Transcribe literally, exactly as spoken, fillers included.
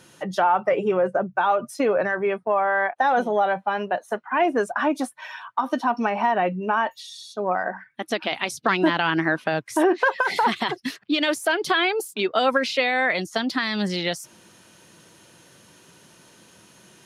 job that he was about to interview for. That was a lot of fun, but surprises, I just, off the top of my head, I'm not sure. That's okay. I sprung that on her, folks. You know, sometimes you overshare and sometimes you just